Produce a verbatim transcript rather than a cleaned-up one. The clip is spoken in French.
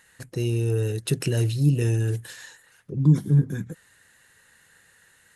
et, euh, toute la ville. euh,